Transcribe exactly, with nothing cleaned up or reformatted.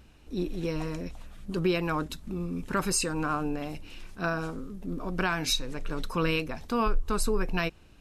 je dobijena od profesionalne uh, branše, dakle od kolega. To, to su uvek naj